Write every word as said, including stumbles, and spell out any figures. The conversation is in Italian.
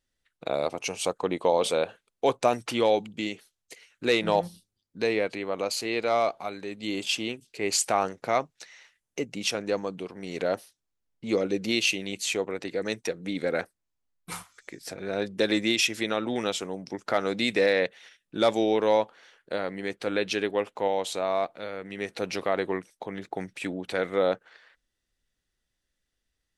eh, faccio un sacco di cose, ho tanti hobby. Lei no, Mhm. lei arriva la sera alle dieci che è stanca e dice andiamo a dormire. Io alle dieci inizio praticamente a vivere, perché sa- dalle dieci fino all'una sono un vulcano di idee, lavoro, eh, mi metto a leggere qualcosa, eh, mi metto a giocare col- con il computer.